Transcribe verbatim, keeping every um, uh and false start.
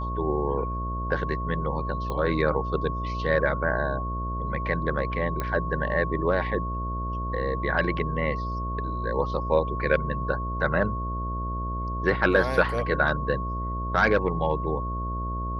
أخته اتاخدت منه وهو كان صغير، وفضل في الشارع بقى من مكان لمكان لحد ما قابل واحد آه، بيعالج الناس بالوصفات وكلام من ده. تمام، زي حلاق معاك الصحة اه. كده عندنا. فعجبه الموضوع،